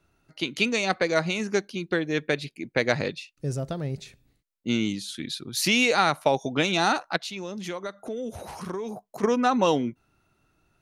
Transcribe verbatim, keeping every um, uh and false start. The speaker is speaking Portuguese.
Quem, quem ganhar pega a Rensga, quem perder pede, pega a Red. Exatamente. Isso, isso. Se a Falco ganhar, a Team One joga com o Cru, cru na mão.